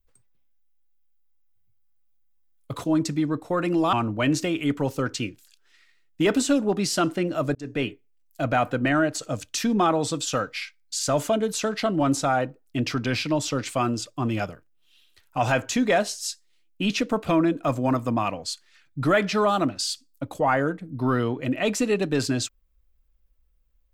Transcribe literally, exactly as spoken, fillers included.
Going to be recording live on Wednesday, April thirteenth. The episode will be something of a debate about the merits of two models of search, self-funded search on one side and traditional search funds on the other. I'll have two guests, each a proponent of one of the models. Greg Geronimus acquired, grew, and exited a business